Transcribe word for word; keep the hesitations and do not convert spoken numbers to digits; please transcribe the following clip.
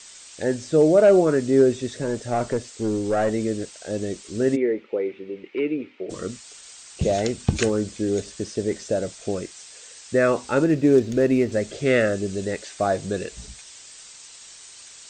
And so what I want to do is just kind of talk us through writing an, an, a linear equation in any form, okay, going through a specific set of points. Now, I'm going to do as many as I can in the next five minutes.